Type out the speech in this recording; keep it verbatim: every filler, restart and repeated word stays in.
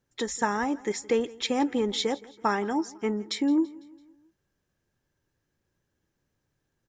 decide the state championship finals in two